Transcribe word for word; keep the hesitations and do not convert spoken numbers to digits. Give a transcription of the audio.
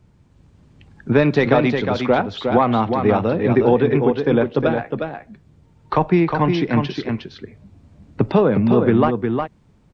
Then take then out each take of the scraps, scraps, one after one the other, the in the order in, in which they left the bag. The bag. Copy, Copy conscientiously. conscientiously. The poem, the poem will be like...